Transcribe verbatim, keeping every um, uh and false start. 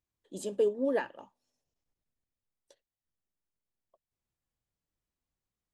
已经被污染了。